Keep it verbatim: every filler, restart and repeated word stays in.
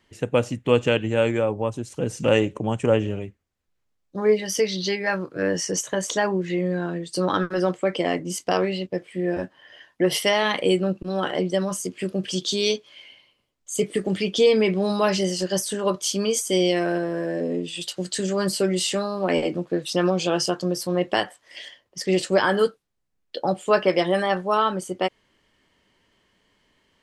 Je sais pas si toi, tu as déjà eu à avoir ce stress-là et comment tu l'as géré. Oui, je sais que j'ai déjà eu euh, ce stress-là où j'ai eu euh, justement un de mes emplois qui a disparu, j'ai pas pu euh, le faire. Et donc, bon, évidemment, c'est plus compliqué. C'est plus compliqué, mais bon, moi, je, je reste toujours optimiste et euh, je trouve toujours une solution. Et donc, euh, finalement, je reste retombée sur mes pattes parce que j'ai trouvé un autre emploi qui avait rien à voir, mais c'est pas